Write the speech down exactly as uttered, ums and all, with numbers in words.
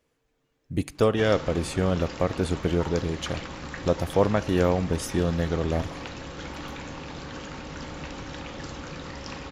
Victoria apareció en la parte superior derecha, plataforma que llevaba un vestido negro largo.